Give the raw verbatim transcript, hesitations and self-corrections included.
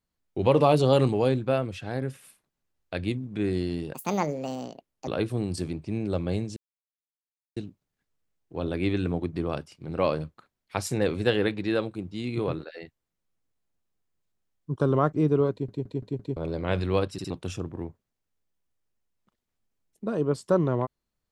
وبرضه عايز اغير الموبايل بقى، مش عارف اجيب آه، استنى ال- الايفون سبعتاشر لما ينزل، ولا اجيب اللي موجود دلوقتي؟ من رأيك حاسس ان في تغييرات جديدة ممكن تيجي ولا ايه؟ انت اللي معاك ايه دلوقتي؟ انا اللي معايا دلوقتي تلتاشر برو. لا يبقى استنى يا معلم.